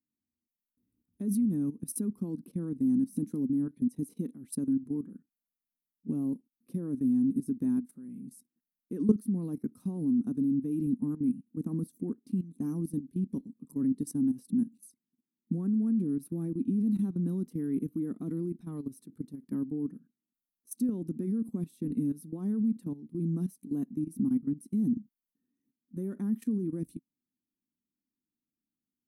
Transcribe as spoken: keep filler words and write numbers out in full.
As you know, a so-called caravan of Central Americans has hit our southern border. Well, caravan is a bad phrase. It looks more like a column of an invading army with almost fourteen thousand people, according to some estimates. One wonders why we even have a military if we are utterly powerless to protect our border. Still, the bigger question is, why are we told we must let these migrants in? They are actually refugees.